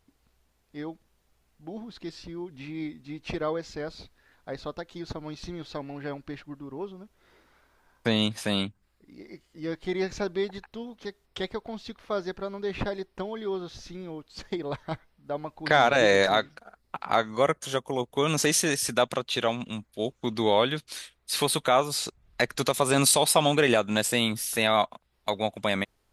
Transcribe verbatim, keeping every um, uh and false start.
eu, burro, esqueci de, de tirar o excesso. Aí só tá aqui o salmão em cima, e o salmão já é um peixe gorduroso, né? Sim, sim. E, e eu queria saber de tu, o que, que é que eu consigo fazer pra não deixar ele tão oleoso assim, ou sei lá, dar uma Cara, corrigida é. a- assim. Agora que tu já colocou, eu não sei se, se dá pra tirar um, um pouco do óleo. Se fosse o caso, é que tu tá fazendo só o salmão grelhado, né? Sem, sem a- algum acompanhamento.